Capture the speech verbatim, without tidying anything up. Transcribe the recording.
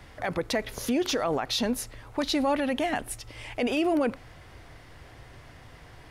and protect future elections, which he voted against. And even when